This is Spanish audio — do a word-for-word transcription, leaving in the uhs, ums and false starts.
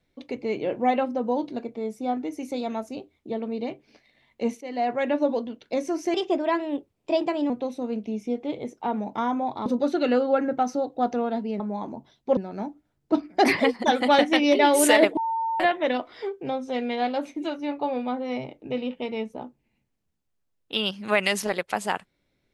que te, Ride of the Boat, la que te decía antes, sí se llama así, ya lo miré. Es la Ride of the Boat. Esos series que duran treinta minutos o veintisiete, es amo, amo, amo. Por supuesto que luego igual me paso cuatro horas bien, amo, amo. Por no, ¿no? Tal cual si viera una sí. hora, pero no sé, me da la sensación como más de, de ligereza. Y bueno, suele pasar.